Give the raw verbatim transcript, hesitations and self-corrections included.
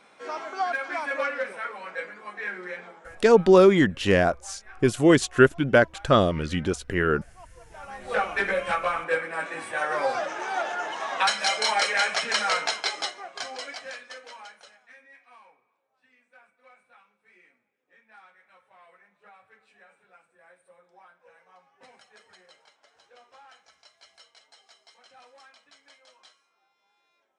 Go blow your jets. His voice drifted back to Tom as he disappeared.